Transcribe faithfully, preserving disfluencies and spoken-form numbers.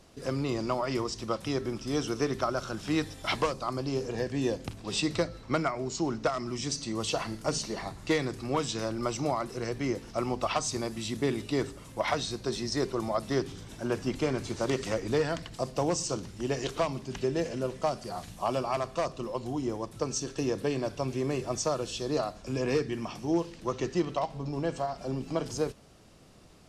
أمنية نوعية واستباقية بامتياز، وذلك على خلفية إحباط عملية إرهابية وشيكة، منع وصول دعم لوجستي وشحن أسلحة كانت موجهة للمجموعة الإرهابية المتحصنة بجبال الكيف، وحجز التجهيزات والمعدات التي كانت في طريقها إليها، التوصل إلى إقامة الدلائل القاطعة على العلاقات العضوية والتنسيقية بين تنظيمي أنصار الشريعة الإرهابي المحظور وكتيبة عقب المنافعة المتمركزة